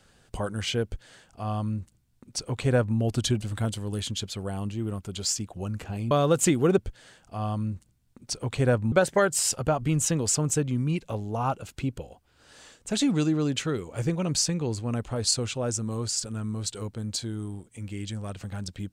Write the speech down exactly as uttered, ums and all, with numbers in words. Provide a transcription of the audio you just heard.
partnership. Um, it's okay to have a multitude of different kinds of relationships around you. We don't have to just seek one kind. Uh, let's see. What are the... Um, it's okay to have... The best parts about being single. Someone said you meet a lot of people. It's actually really, really true. I think when I'm single is when I probably socialize the most and I'm most open to engaging a lot of different kinds of people.